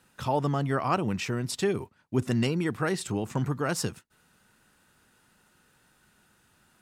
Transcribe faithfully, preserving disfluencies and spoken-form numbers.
Call them on your auto insurance too with the Name Your Price tool from Progressive.